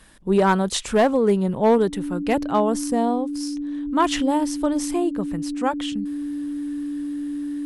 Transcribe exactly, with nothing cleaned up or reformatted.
We are not traveling in order to forget ourselves, much less for the sake of instruction.